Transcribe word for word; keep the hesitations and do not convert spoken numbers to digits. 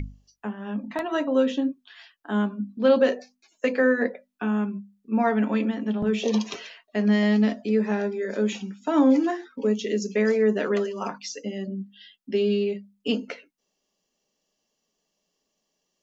um, kind of like a lotion, a um, little bit thicker, um, more of an ointment than a lotion. And then you have your Ocean Foam, which is a barrier that really locks in the ink.